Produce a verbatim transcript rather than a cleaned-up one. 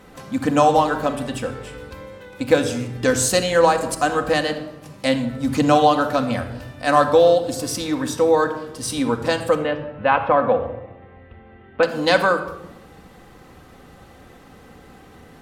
you can no longer come to the church because you, there's sin in your life that's unrepented, and you can no longer come here. And our goal is to see you restored, to see you repent from this. That's our goal. But never